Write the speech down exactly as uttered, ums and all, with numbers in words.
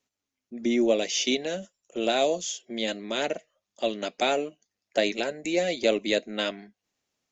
Viu a la Xina, Laos, Myanmar, el Nepal, Tailàndia i el Vietnam.